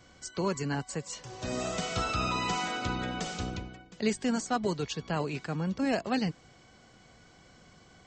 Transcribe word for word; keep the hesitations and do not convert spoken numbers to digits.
сто одиннадцать. Лісты на свабоду чытаў і каментуе Валентин.